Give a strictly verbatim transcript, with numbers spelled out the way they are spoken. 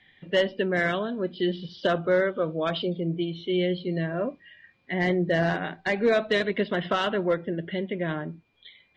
Bethesda, Maryland, which is a suburb of Washington, D C, as you know. And uh, I grew up there because my father worked in the Pentagon.